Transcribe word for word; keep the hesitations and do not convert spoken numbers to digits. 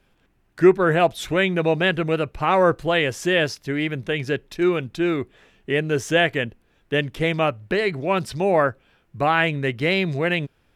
Cooper helped swing the momentum with a power play assist to even things at two and two in the second. Then came up big once more, buying the game-winning